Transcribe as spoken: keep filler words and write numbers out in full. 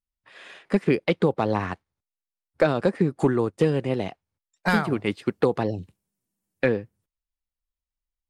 ก็คือไอ้ตัวประหลาด เอ่อ ก็คือคุณโรเจอร์เนี่ยแหละ อ้ที่าอยู่ว ในชุดตัวประหลาด เออ